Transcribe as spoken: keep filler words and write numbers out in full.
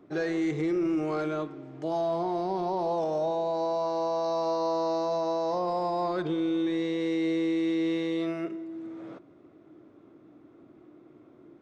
عليهم ولا الضالين